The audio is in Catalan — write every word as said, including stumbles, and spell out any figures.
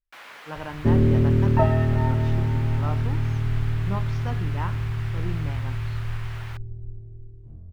La grandària de cada un dels arxius inclosos no excedirà de vint megues.